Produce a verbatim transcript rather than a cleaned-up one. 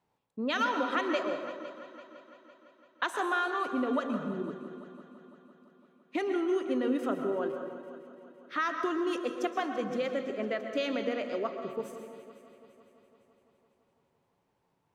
ñalawmo hande o asamano ina waɗi duulo hendu ndu ina wifa doole haa tolni e capanɗe jeetati e nder temedere e waktu fof